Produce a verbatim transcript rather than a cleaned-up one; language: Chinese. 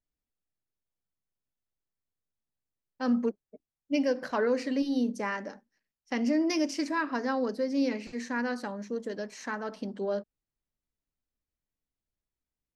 嗯，不，那个烤肉是另一家的。反正那个吃串儿好像我最近也是刷到小红书，觉得刷到挺多的。